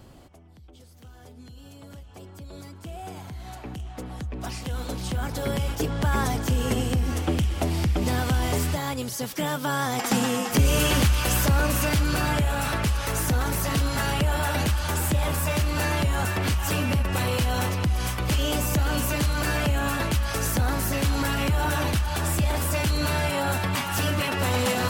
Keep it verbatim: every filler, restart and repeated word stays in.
Давай останемся в кровати. Ты солнце мое, солнце мое, сердце мое тебе поет. Ты солнце мое, солнце мое, сердце мое тебе поет.